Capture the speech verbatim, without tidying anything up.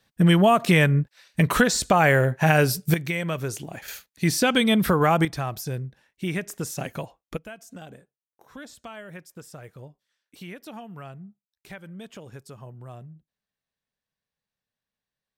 And we walk in, and Chris Spire has the game of his life. He's subbing in for Robbie Thompson. He hits the cycle, but that's not it. Chris Spire hits the cycle. He hits a home run. Kevin Mitchell hits a home run.